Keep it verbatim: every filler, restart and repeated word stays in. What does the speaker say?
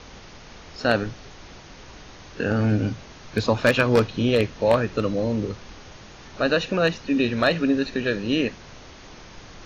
sabe? Então, o pessoal fecha a rua aqui, aí corre todo mundo. Mas acho que uma das trilhas mais bonitas que eu já vi